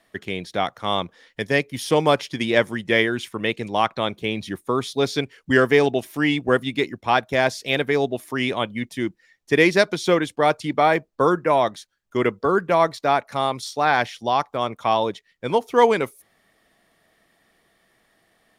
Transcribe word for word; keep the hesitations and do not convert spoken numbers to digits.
Canes dot com. And thank you so much to the everydayers for making Locked On Canes your first listen. We are available free wherever you get your podcasts and available free on YouTube. Today's episode is brought to you by Bird Dogs. Go to bird dogs dot com slash locked on college and they'll throw in a